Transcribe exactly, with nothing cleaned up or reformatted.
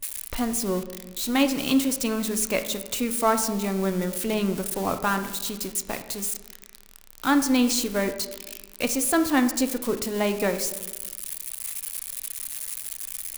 Pencil. She made an interesting little sketch of two frightened young women fleeing before a band of sheeted spectres. Underneath she wrote, "It is sometimes difficult to lay ghosts."